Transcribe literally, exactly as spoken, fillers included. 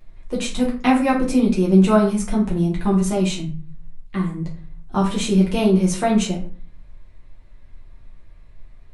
that she took every opportunity of enjoying his company and conversation, and, after she had gained his friendship,